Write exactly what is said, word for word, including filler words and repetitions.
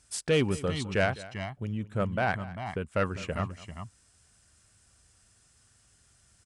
Stay with us, Jack, when you come back, said Feversham.